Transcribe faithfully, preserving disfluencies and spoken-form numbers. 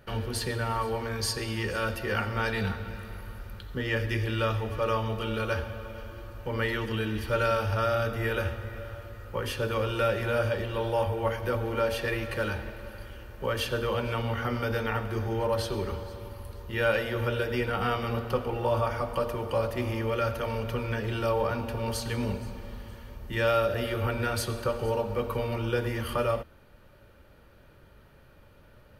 أنفسنا ومن سيئات أعمالنا من يهده الله فلا مضل له ومن يضلل فلا هادي له وأشهد أن لا إله إلا الله وحده لا شريك له وأشهد أن محمدًا عبده ورسوله يا أيها الذين آمنوا اتقوا الله حق تقاته ولا تموتن إلا وأنتم مسلمون يا أيها الناس اتقوا ربكم الذي خلق